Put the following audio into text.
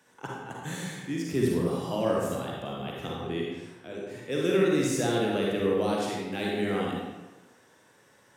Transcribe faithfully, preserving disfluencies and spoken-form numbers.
These kids were horrified by my comedy. Uh, it literally sounded like they were watching Nightmare on